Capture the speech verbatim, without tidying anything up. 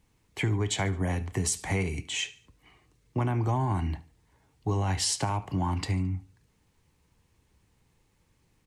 through which I read this page. When I'm gone, will I stop wanting?